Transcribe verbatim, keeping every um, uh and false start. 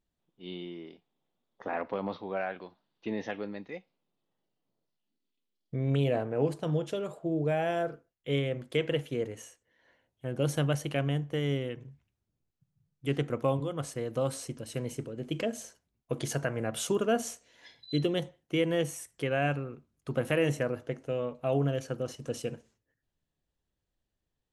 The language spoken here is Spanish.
Y claro, podemos jugar algo. ¿Tienes algo en mente? Mira, me gusta mucho jugar em, ¿qué prefieres? Entonces, básicamente, yo te propongo, no sé, dos situaciones hipotéticas o quizá también absurdas y tú me tienes que dar tu preferencia respecto a una de esas dos situaciones.